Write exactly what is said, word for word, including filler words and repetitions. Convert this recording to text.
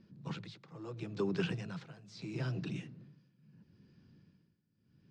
Może być prologiem do uderzenia na Francję i Anglię.